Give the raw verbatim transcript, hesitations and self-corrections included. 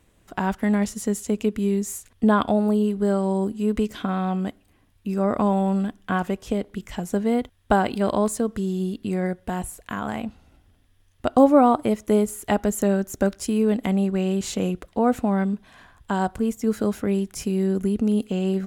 After narcissistic abuse, not only will you become your own advocate because of it, but you'll also be your best ally. But overall, if this episode spoke to you in any way, shape, or form, uh, please do feel free to leave me a